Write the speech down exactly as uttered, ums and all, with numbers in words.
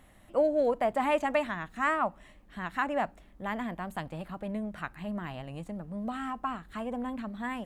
โอ้โหแต่จะให้ฉันไปหาข้าวหาข้าวที่แบบร้านอาหารตามสั่งจะให้เขาไปนึ่งผักให้ใหม่อะไรเงี้ยฉันแบบมึงบ้าป่ะใครก็จะนั่งทำให้